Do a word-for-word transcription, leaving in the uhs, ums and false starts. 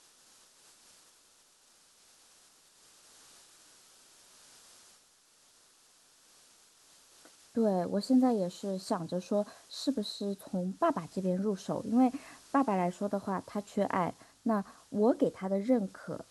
对，我现在也是想着说，是不是从爸爸这边入手？因为爸爸来说的话，他缺爱，那我给他的认可